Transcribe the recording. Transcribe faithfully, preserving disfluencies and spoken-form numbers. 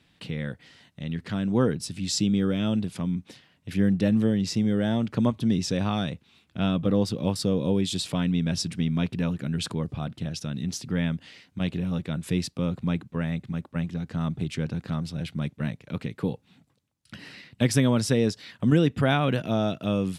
care and your kind words. If you see me around, if I'm, if you're in Denver and you see me around, come up to me, say hi. Uh, but also, also always just find me, message me, Mikeadelic underscore podcast on Instagram, Mikeadelic on Facebook, Mike Brank, Mike Brank dot com, Patreon.com slash Mike Brank. Okay, cool. Next thing I want to say is I'm really proud uh, of